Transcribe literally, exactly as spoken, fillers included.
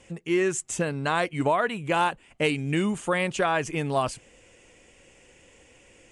is tonight. You've already got a new franchise in Las Vegas.